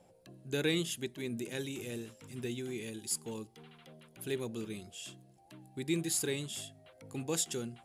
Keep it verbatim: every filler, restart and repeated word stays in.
The range between the L E L and the U E L is called flammable range. Within this range, combustion